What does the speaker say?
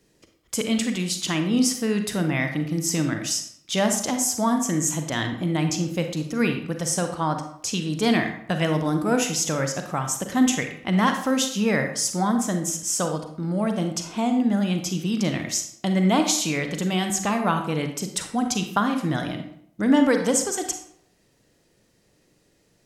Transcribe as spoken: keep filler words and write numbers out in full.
to introduce Chinese food to American consumers, just as Swanson's had done in nineteen fifty-three with the so-called T V dinner, available in grocery stores across the country. And that first year, Swanson's sold more than ten million T V dinners, and the next year, the demand skyrocketed to twenty-five million. Remember, this was a t-